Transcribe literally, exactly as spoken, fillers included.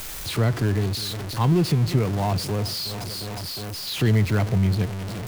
This record is, I'm listening to it lossless, streaming through Apple Music.